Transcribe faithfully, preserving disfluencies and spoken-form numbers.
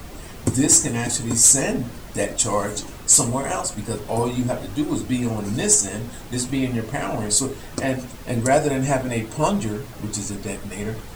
this can actually send that charge somewhere else, because all you have to do is be on this end, this being your power end. So, and, and rather than having a plunger, which is a detonator,